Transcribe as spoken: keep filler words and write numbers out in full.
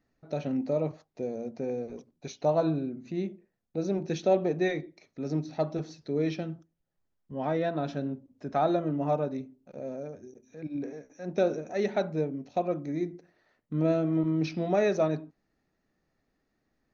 عشان تعرف ت- ت- تشتغل فيه لازم تشتغل بإيديك، لازم تتحط في سيتويشن معين عشان تتعلم المهارة دي. آه، ال... انت اي حد متخرج جديد ما م- مش مميز عن